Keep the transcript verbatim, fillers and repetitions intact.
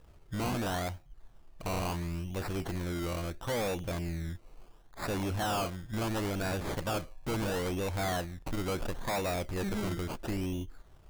Mona um, was originally uh, called. Um, so you have, normally when I was about dinner, you'll have two goats of cholera, you have to do those two